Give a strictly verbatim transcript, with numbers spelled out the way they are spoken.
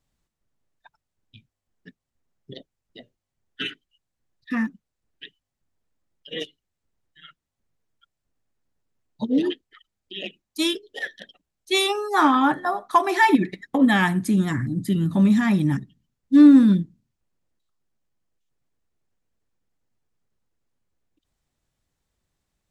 ค่ะโอ้จริงจริงเหรอแล้วเขาไม่ให้อยู่แล้วนะจริงๆอ่ะจริงๆเขาไม่ให้นะอืม